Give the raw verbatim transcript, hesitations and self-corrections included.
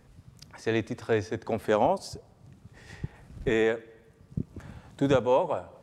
C'est le titre de cette conférence. Et tout d'abord,